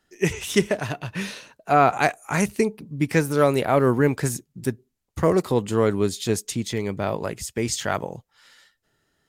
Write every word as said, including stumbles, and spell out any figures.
Yeah. Uh, I I think because they're on the outer rim, because the protocol droid was just teaching about like space travel.